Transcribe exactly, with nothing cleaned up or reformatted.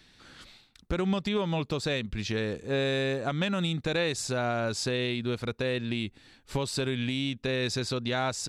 Per un motivo molto semplice, eh, a me non interessa se i due fratelli fossero in lite, se si odiassero,